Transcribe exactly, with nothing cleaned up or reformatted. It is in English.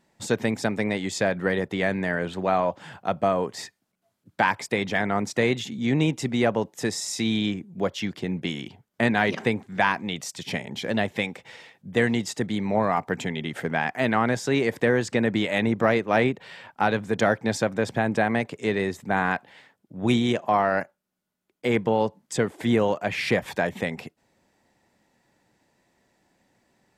So I think something that you said right at the end there as well about backstage and on stage, you need to be able to see what you can be. And I yeah. think that needs to change. And I think there needs to be more opportunity for that. And honestly, if there is going to be any bright light out of the darkness of this pandemic, it is that we are able to feel a shift, I think,